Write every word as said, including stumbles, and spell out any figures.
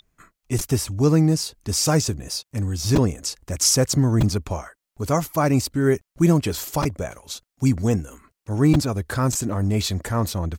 It's this willingness, decisiveness, and resilience that sets Marines apart. With our fighting spirit, we don't just fight battles, we win them. Marines are the constant our nation counts on to